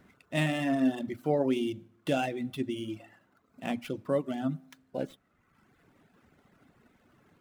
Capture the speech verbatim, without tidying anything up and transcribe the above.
And before we dive into the actual program, let's